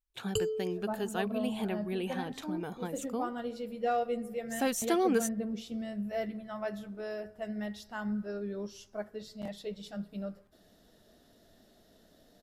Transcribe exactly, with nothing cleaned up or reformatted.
type of thing because I really had a really hard time at high school. Wideo, więc wiemy, so still on this błędy musimy wyeliminować, żeby ten mecz tam był już praktycznie sześćdziesiąt minut